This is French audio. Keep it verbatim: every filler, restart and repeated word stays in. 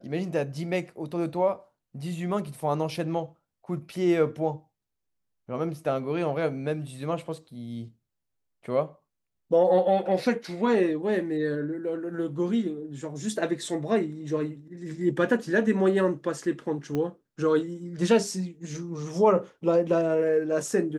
Imagine, tu as dix mecs autour de toi, dix humains qui te font un enchaînement, coup de pied, euh, point. Genre, même si t'es un gorille, en vrai, même dix humains, je pense qu'ils. Tu vois? Bon, en, en- en fait, ouais, ouais, mais euh, le, le- le- le gorille, euh, genre, juste avec son bras, il, genre, il, il- les patates, il a des moyens de pas se les prendre, tu vois. Genre, il- déjà, c'est- je, je vois la, la, la scène